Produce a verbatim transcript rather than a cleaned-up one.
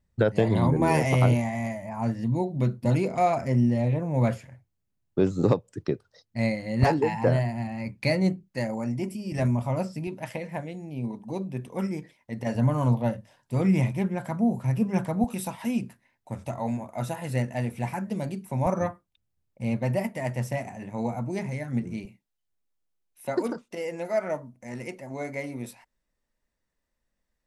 ده تاني يعني من هما الصحابة. آه، يعذبوك بالطريقة الغير مباشرة. بالظبط كده. آه لا، هل انت انا كانت والدتي لما خلاص تجيب اخرها مني وتجد تقول لي، انت زمان وانا صغير، تقول لي هجيب لك ابوك، هجيب لك ابوك يصحيك. كنت اقوم اصحي زي الالف، لحد ما جيت في مره آه بدات اتساءل هو ابويا هيعمل ايه. فقلت نجرب، آه، لقيت ابويا جاي بيصحى.